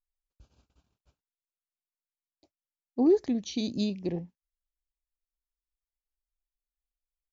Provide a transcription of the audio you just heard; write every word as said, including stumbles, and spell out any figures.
выключи игры